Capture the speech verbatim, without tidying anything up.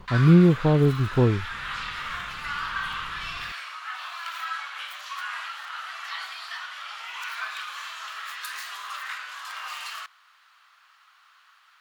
I knew your father before you.